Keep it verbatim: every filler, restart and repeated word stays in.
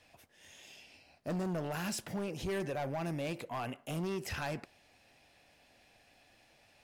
And then the last point here that I want to make on any type